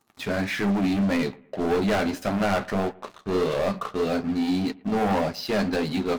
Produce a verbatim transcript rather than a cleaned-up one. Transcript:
全是位于美国亚利桑那州可可尼诺县的一个